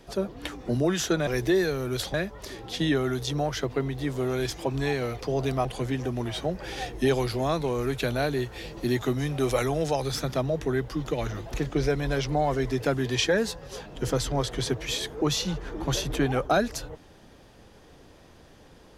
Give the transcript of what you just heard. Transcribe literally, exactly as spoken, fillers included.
Mon Montluçonnet a aidé euh, le Sray qui euh, le dimanche après-midi veut aller se promener euh, pour démarrer entre ville de Montluçon et rejoindre euh, le canal et, et les communes de Vallon, voire de Saint-Amand pour les plus courageux. Quelques aménagements avec des tables et des chaises, de façon à ce que ça puisse aussi constituer une halte.